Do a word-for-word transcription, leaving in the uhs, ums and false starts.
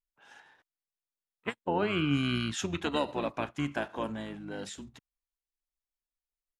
E poi subito dopo la partita con il sul